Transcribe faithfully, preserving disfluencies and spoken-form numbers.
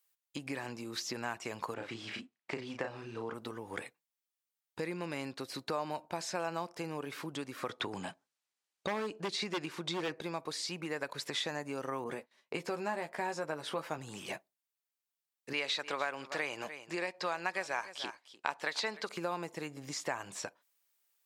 I grandi ustionati ancora vivi gridano il loro dolore. Per il momento Tsutomu passa la notte in un rifugio di fortuna. Poi decide di fuggire il prima possibile da queste scene di orrore e tornare a casa dalla sua famiglia. Riesce a trovare un treno diretto a Nagasaki, a trecento chilometri di distanza.